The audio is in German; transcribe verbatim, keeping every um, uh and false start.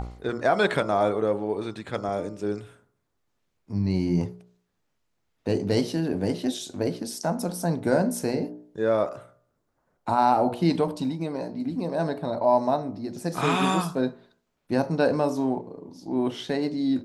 Im Ärmelkanal oder wo sind die Kanalinseln? Nee. Wel welche, welches, welches Land soll das sein? Guernsey? Ja. Ah, okay, doch, die liegen im, die liegen im Ärmelkanal. Oh Mann, die, das hätte ich sogar gewusst, Ah! weil wir hatten da immer so, so shady